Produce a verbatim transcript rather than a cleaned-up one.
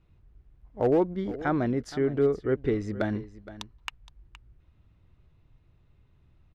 Ɔwɔ bi ama ne tiri do repɛ edziban.